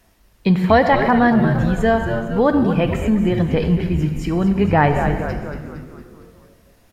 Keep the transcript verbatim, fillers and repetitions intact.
In Folterkammern wie dieser wurden die Hexen während der Inquisition gegeißelt.